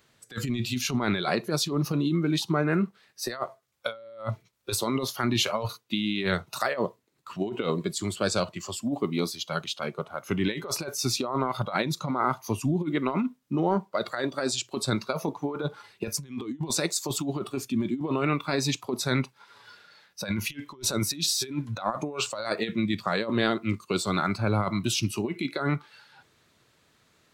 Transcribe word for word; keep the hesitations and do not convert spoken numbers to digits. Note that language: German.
Definitiv schon mal eine Light-Version von ihm, will ich es mal nennen. Sehr äh, besonders fand ich auch die Dreierquote und beziehungsweise auch die Versuche, wie er sich da gesteigert hat. Für die Lakers letztes Jahr nach hat er eins Komma acht Versuche genommen, nur bei dreiunddreißig Prozent Trefferquote. Jetzt nimmt er über sechs Versuche, trifft die mit über neununddreißig Prozent. Seine Field Goals an sich sind dadurch, weil er eben die Dreier mehr einen größeren Anteil haben, ein bisschen zurückgegangen.